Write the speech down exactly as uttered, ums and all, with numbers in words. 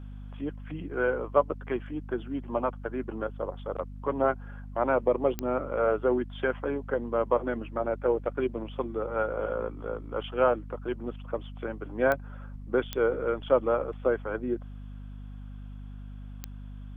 في ضبط كيفيه تزويد المناطق هذه بالماء سبع سنوات. كنا معناها برمجنا زاويه الشافعي، وكان برنامج معناها تو تقريبا وصل الاشغال تقريبا نسبه خمسة وتسعين بالمئة باش ان شاء الله الصيف هذه